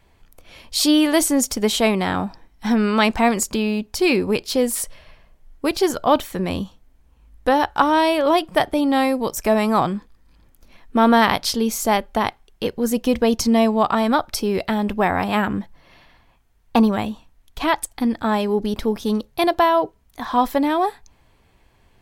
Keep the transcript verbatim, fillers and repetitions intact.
She listens to the show now. Um, my parents do too, which is which is odd for me. But I like that they know what's going on. Mama actually said that it was a good way to know what I am up to and where I am. Anyway, Kat and I will be talking in about half an hour.